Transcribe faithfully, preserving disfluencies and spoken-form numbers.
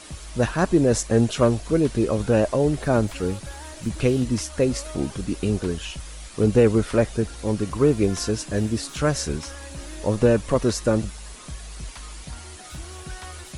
The happiness and tranquility of their own country became distasteful to the English when they reflected on the grievances and distresses of their Protestant